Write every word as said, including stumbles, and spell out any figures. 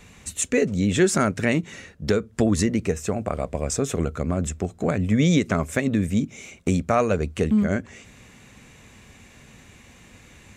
stupide. Il est juste en train de poser des questions par rapport à ça sur le comment du pourquoi. Lui, il est en fin de vie et il parle avec quelqu'un. Mm.